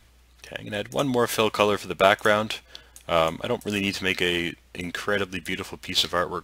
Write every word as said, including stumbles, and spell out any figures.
Okay, I'm going to add one more fill color for the background. Um, I don't really need to make a incredibly beautiful piece of artwork